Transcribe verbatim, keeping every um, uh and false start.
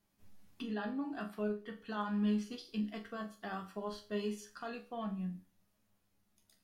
Die Landung erfolgte planmäßig in Edwards Air Force Base, Kalifornien.